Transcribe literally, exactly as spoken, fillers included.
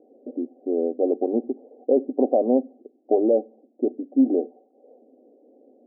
της Πελοποννήσου έχει προφανώς πολλές και ποικίλες